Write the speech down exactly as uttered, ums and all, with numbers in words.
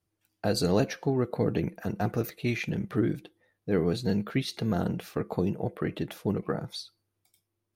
As electrical recording and amplification improved, there was an increased demand for coin-operated phonographs.